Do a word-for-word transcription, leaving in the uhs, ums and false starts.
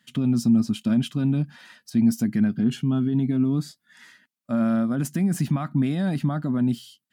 Strände, sondern so Steinstrände. Deswegen ist da generell schon mal weniger los. Äh, weil das Ding ist, ich mag Meer, ich mag aber nicht